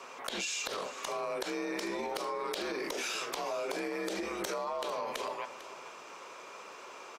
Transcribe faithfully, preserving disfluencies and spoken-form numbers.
Krishna Hare Hare Hare Rama